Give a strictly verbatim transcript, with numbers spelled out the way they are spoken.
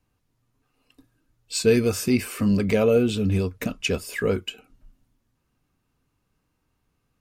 Save a thief from the gallows and he'll cut your throat.